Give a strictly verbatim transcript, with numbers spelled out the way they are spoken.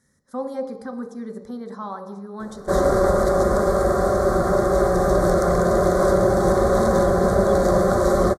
If only I could come with you to the Painted Hall and give you lunch at the ship.